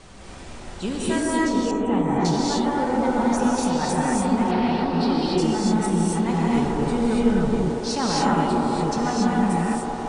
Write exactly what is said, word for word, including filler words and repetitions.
じゅうさんにち現在の新型コロナ感染者はせんななひゃくにじゅういちまんにせんななひゃくごじゅうろくにん、死者はさんじゅうはちまんななせん